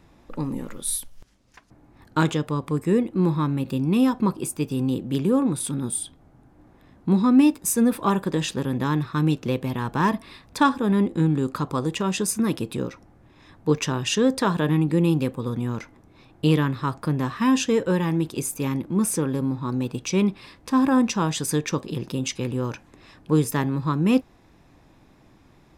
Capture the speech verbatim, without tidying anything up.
umuyoruz. Acaba bugün Muhammed'in ne yapmak istediğini biliyor musunuz? Muhammed sınıf arkadaşlarından Hamid'le beraber Tahran'ın ünlü kapalı çarşısına gidiyor. Bu çarşı Tahran'ın güneyinde bulunuyor. İran hakkında her şeyi öğrenmek isteyen Mısırlı Muhammed için Tahran çarşısı çok ilginç geliyor. Bu yüzden Muhammed